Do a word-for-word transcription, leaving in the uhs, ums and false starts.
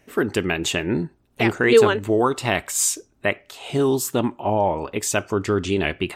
different dimension and yeah, creates a vortex that kills them all except for Georgina because